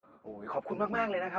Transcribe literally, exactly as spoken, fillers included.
โอ้ยขอบคุณมากๆเลยนะครับ